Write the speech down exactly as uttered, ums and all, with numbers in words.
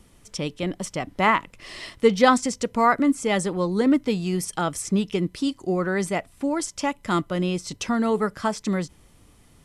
taken a step back. The Justice Department says it will limit the use of sneak and peek orders that force tech companies to turn over customers'